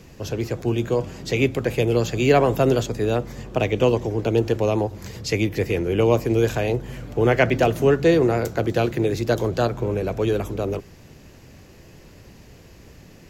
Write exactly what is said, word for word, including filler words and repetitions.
los servicios públicos, seguir protegiéndolos, seguir avanzando en la sociedad para que todos conjuntamente podamos seguir creciendo. Y luego haciendo de Jaén pues, una capital fuerte, una capital que necesita contar con el apoyo de la Junta de Andalucía.